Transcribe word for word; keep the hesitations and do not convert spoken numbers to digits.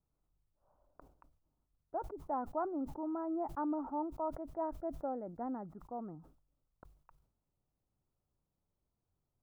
Dɔkita Kwame Nkrumah nye ame xɔŋkɔ kekeaketɔ le Ghana dukɔ me.